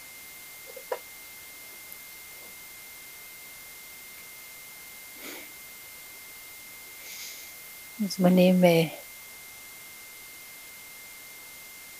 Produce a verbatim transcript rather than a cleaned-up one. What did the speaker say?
Dus wanneer wij